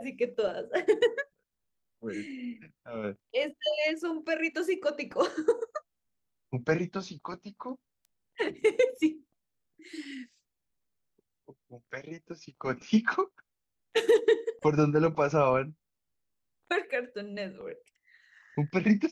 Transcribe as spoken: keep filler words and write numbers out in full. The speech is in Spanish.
Así que todas. A ver. Este es un perrito psicótico. ¿Un perrito psicótico? Sí. ¿Un perrito psicótico? ¿Por dónde lo pasaban? Por Cartoon Network. ¿Un perrito